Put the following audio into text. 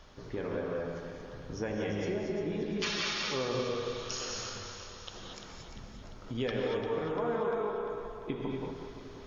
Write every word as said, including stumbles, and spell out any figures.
первое занятие. И э, я его открываю и